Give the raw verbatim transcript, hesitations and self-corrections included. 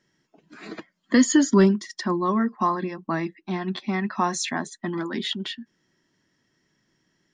This is linked to lower quality of life and can cause stress in relationships.